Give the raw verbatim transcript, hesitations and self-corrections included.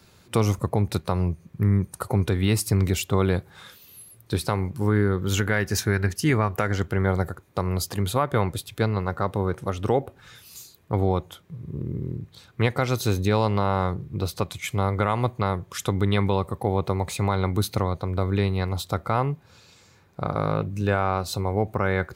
тоже в каком-то там, в каком-то вестинге, что ли. То есть там вы сжигаете свои эн эф ти, и вам также примерно как там на StreamSwap вам постепенно накапывает ваш дроп. Вот. Мне кажется, сделано достаточно грамотно, чтобы не было какого-то максимально быстрого там давления на стакан э, для самого проекта.